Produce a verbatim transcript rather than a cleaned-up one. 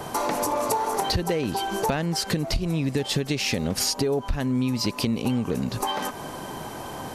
Today, bands continue the tradition of steel pan music in England.